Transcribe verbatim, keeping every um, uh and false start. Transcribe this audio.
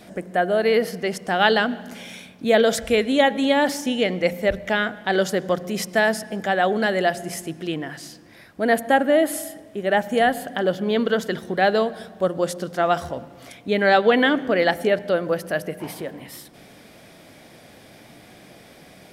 espectadores de esta gala y a los que día a día siguen de cerca a los deportistas en cada una de las disciplinas. Buenas tardes y gracias a los miembros del jurado por vuestro trabajo y enhorabuena por el acierto en vuestras decisiones.